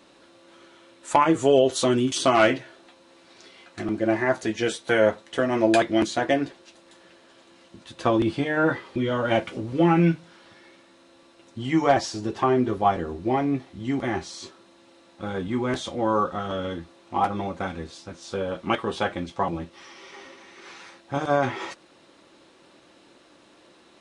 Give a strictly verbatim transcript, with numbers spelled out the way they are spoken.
five volts on each side, and I'm going to have to just uh, turn on the light one second to tell you here we are at one U S is the time divider. one U S. Uh, U S or uh, well, I don't know what that is. That's uh, microseconds probably. Uh,